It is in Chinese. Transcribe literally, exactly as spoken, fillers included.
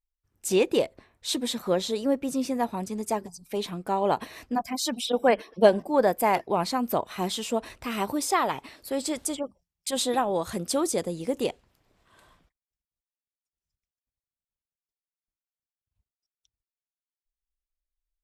节点是不是合适？因为毕竟现在黄金的价格已经非常高了，那它是不是会稳固的在往上走，还是说它还会下来？所以这这就就是让我很纠结的一个点。